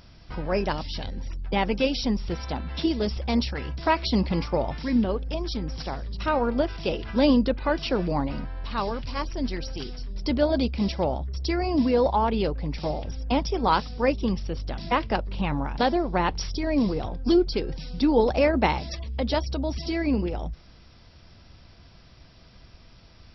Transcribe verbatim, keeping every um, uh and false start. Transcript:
Great options: navigation system, keyless entry, traction control, remote engine start, power liftgate, lane departure warning, power passenger seat, stability control, steering wheel audio controls, anti-lock braking system, backup camera, leather-wrapped steering wheel, Bluetooth, dual airbags, adjustable steering wheel.